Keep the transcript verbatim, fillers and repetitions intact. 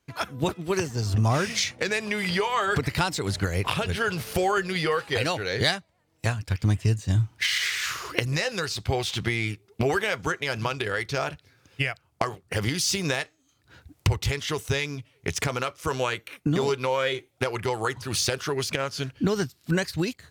What What is this, March? And then New York. But the concert was great. one hundred four in New York yesterday. I know. Yeah. Yeah, I talked to my kids, yeah. And then they're supposed to be, well, we're going to have Brittany on Monday, right, Todd? Yeah. Are, have you seen that potential thing? It's coming up from, like, no. Illinois that would go right through central Wisconsin? No, that's next week.